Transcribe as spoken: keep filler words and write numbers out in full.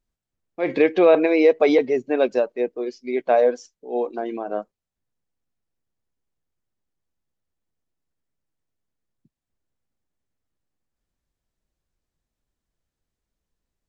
भाई ड्रिफ्ट मारने में ये पहिया घिसने लग जाते हैं तो इसलिए टायर्स को नहीं मारा।